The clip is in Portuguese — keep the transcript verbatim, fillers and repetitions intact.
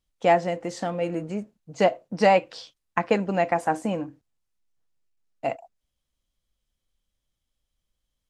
que a gente chama ele de Ja- Jack, aquele boneco assassino. É,